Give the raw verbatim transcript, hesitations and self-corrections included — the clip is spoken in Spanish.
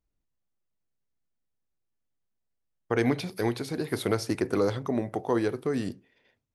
Pero hay muchas, hay muchas series que son así, que te lo dejan como un poco abierto y,